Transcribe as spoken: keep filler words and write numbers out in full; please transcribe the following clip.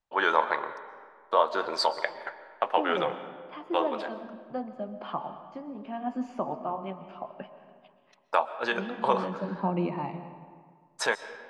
我有一种很，对啊，就是很爽的感觉。他跑步有一种，他是认真认真跑，就是你看他是手刀那样跑的。对啊，而且人生好厉害。这